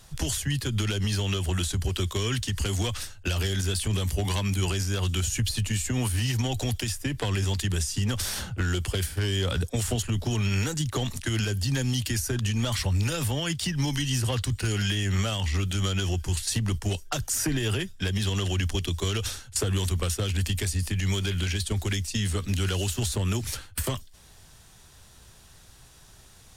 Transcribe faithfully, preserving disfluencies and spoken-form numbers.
Poursuite de la mise en œuvre de ce protocole qui prévoit la réalisation d'un programme de réserve de substitution vivement contesté par les anti-bassines. Le préfet enfonce le clou en indiquant que la dynamique est celle d'une marche en avant et qu'il mobilisera toutes les marges de manœuvre possibles pour accélérer la mise en œuvre du protocole, saluant au passage l'efficacité du modèle de gestion collective de la ressource en eau. Fin